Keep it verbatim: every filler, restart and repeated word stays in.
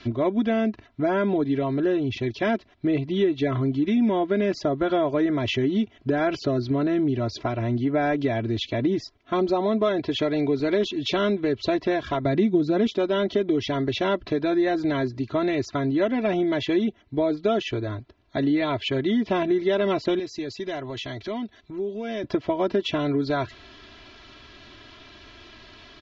بودند و مدیرعامل این شرکت مهدی جهانگیری معاون سابق آقای مشایی در سازمان میراث فرهنگی و گردشگری است. همزمان با انتشار این گزارش چند وبسایت خبری گزارش دادند که دوشنبه شب تعدادی از نزدیکان اسفندیار رحیم مشایی بازداشت شدند. علی افشاری، تحلیلگر مسائل سیاسی در واشنگتن، وقوع اتفاقات چند روز اخیر